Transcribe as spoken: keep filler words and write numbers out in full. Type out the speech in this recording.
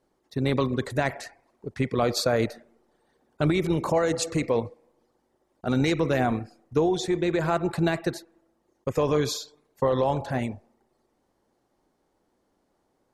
to enable them to connect with people outside. And we even encourage people and enable them, those who maybe hadn't connected with others for a long time,